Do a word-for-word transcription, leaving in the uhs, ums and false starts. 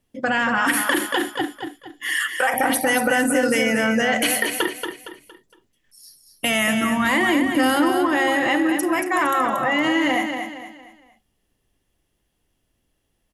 para para castanha brasileira, né? É, não é? Então é, é muito legal. É.